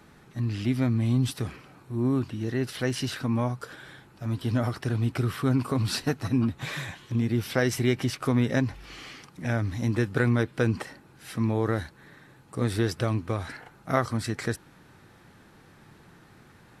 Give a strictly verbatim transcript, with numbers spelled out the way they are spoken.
En liewe mens toe, hoe die Here het vleisies gemaak, dan moet jy nou agter 'n mikrofoon kom sit en in hierdie vleisreekies kom jy in. Um, en dit bring my punt vanmôre. Kom ons wees dankbaar. Ag, ons het gister